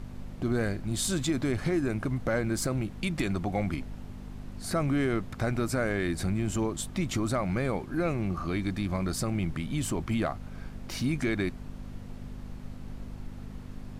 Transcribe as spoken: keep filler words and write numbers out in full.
对不对？你世界对黑人跟白人的生命一点都不公平。上个月谭德赛曾经说，地球上没有任何一个地方的生命比伊索比亚提给了